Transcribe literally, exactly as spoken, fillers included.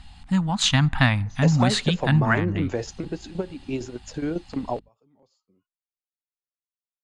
There was champagne and es whiskey reichte vom and Main brandy. im Westen bis über die Eselshöhe zum Aubach im Osten.